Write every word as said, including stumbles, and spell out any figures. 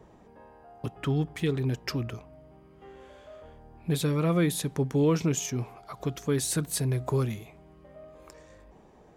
otupjeli na čudo. Ne zavaravaju se pobožnošću ako tvoje srce ne gori.